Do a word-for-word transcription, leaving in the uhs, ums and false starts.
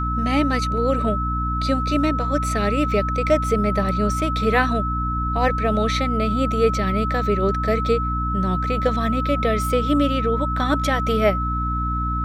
मैं मजबूर हूँ क्योंकि मैं बहुत सारी व्यक्तिगत जिम्मेदारियों से घिरा हूँ और प्रमोशन नहीं दिए जाने का विरोध करके नौकरी गंवाने के डर से ही मेरी रूह कांप जाती है।